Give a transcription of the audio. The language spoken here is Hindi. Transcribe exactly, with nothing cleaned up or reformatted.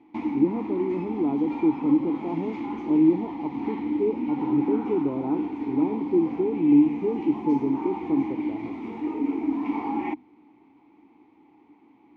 यह परिवहन लागत को कम करता है और यह अपशिष्ट के अपघटन के दौरान लैंडफिल से मीथेन उत्सर्जन को कम करता है।